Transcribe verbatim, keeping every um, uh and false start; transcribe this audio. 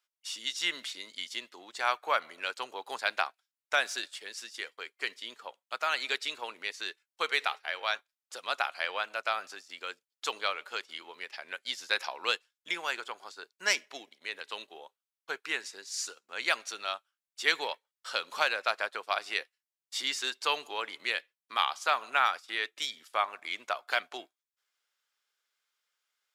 习近平已经独家冠名了中国共产党，但是全世界会更惊恐。那当然一个惊恐里面是会不会打台湾，怎么打台湾，那当然这是一个重要的课题，我们也谈了，一直在讨论。另外一个状况是内部里面的中国会变成什么样子呢？结果很快的大家就发现，其实中国里面马上那些地方领导干部